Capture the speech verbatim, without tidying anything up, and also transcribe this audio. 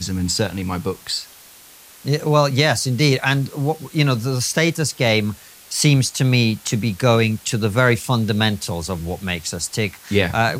and certainly my books. Yeah, well, yes, indeed. And, what, you know, the status game seems to me to be going to the very fundamentals of what makes us tick. Yeah. Uh,